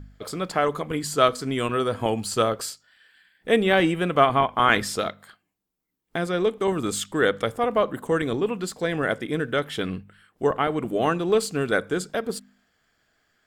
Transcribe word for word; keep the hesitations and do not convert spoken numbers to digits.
and the title company sucks, and the owner of the home sucks, and yeah, even about how I suck. As I looked over the script, I thought about recording a little disclaimer at the introduction where I would warn the listener that this episode